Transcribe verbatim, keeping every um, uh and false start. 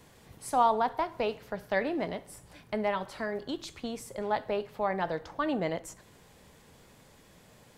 So I'll let that bake for thirty minutes, and then I'll turn each piece and let bake for another twenty minutes.